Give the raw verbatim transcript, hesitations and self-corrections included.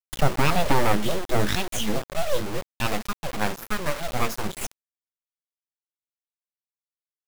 Chopin est dans la ville de Reggio Emilia, à la cathédrale Saint-Marie de l'Assomption.